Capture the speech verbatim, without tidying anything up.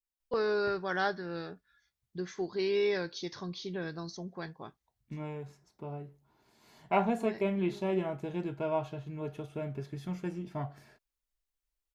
euh, voilà, de, de forêt euh, qui est tranquille euh, dans son coin, quoi. Ouais, c'est pareil. Après, ça, Ouais. quand même, les chats, il y a l'intérêt de ne pas avoir cherché une voiture soi-même. Parce que si on choisit. Enfin,